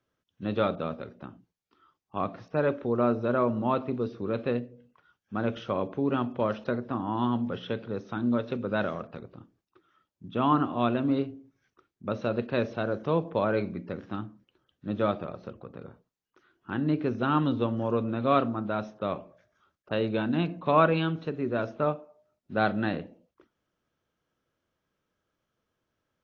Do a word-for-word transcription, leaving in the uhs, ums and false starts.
نجات دادگتم. خاکستر پولاد زره و ماتی به صورت ملک شاپور هم پاشتگتم. آن هم به شکل سنگاچه به در آرتگتم. جان عالمی به صدقه سرتو پارک بیتگتم. نجات حاصل کتگه. هنی که زم زمورد نگار من دستا تایگانه کاری هم چتی دستا در نه.